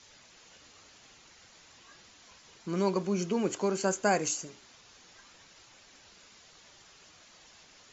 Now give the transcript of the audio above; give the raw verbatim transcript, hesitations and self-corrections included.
много будешь думать скоро состаришься